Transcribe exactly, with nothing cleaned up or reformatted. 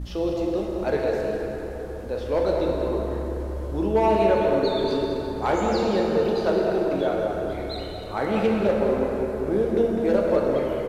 சோசித்தும் அருகசி. இந்த ஸ்லோகத்தின் பொருள், உருவாகிற பொருளுக்கு அழிவு என்பது தவிர்க்க முடியாது. அழிகின்ற பொருள் மீண்டும் பிறப்பதும்